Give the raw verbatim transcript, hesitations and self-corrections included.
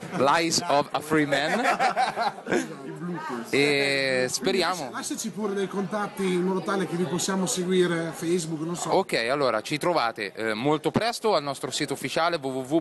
Lies of a Free Man. E speriamo. Lasciaci pure dei contatti in modo tale che vi possiamo seguire, Facebook, non so. Ok, allora ci trovate eh, molto presto al nostro sito ufficiale w w w